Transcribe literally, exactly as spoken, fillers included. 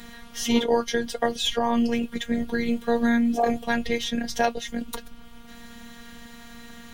Seed orchards are the strong link between breeding programs and plantation establishment.